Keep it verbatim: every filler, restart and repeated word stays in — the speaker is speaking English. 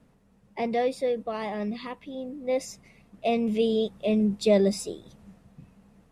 And also by unhappiness, envy, and jealousy.